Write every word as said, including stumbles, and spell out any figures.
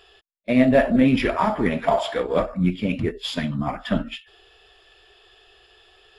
And that means your operating costs go up and you can't get the same amount of tonnage.